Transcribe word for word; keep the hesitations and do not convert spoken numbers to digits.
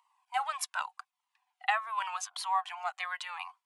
No one spoke. Everyone was absorbed in what they were doing.